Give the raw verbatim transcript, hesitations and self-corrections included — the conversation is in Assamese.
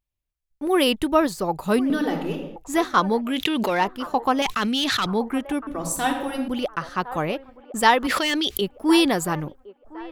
মোৰ এইটো বৰ জঘন্য লাগে যে সামগ্ৰীটোৰ গৰাকীসকলে আমি এই সামগ্ৰীটোৰ প্ৰচাৰ কৰিম বুলি আশা কৰে যাৰ বিষয়ে আমি একোৱেই নাজানো।